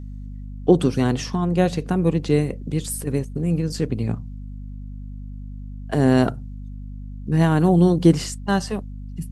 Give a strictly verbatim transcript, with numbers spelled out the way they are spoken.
Odur yani, şu an gerçekten böyle C bir seviyesinde İngilizce biliyor. Ee, Ve yani onu geliştiren şey